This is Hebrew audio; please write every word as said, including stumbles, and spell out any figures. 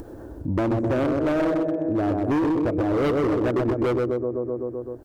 במסעים להם להביא את הבעיות של אותם בנקות